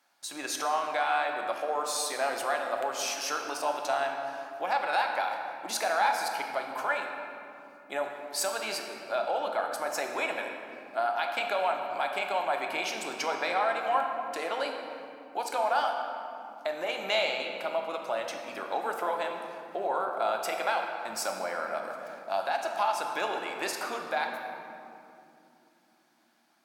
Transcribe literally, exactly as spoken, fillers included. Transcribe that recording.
Used to be the strong guy with the horse, you know, he's riding on the horse shirtless all the time. What happened to that guy? We just got our asses kicked by Ukraine. You know, some of these uh, oligarchs might say, wait a minute, uh, I can't go on I can't go on my vacations with Joy Behar anymore to Italy? What's going on? And they may come up with a plan to either overthrow him or uh, take him out in some way or another. Uh, that's a possibility. This could back